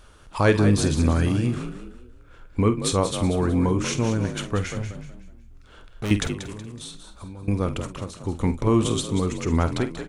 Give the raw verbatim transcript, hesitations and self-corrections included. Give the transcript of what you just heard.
Haydn's is naive, Mozart's more emotional in expression, Beethoven's, among that of classical composers, the most dramatic,